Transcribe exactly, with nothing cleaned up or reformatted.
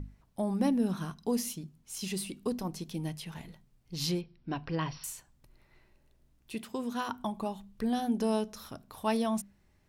On m'aimera aussi si je suis authentique et naturelle. J'ai ma place. Tu trouveras encore plein d'autres croyances